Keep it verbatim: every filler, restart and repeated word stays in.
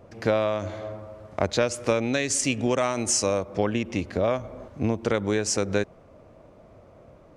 că această nesiguranță politică nu trebuie să de